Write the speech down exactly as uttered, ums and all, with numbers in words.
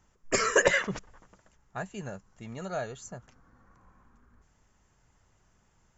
афина ты мне нравишься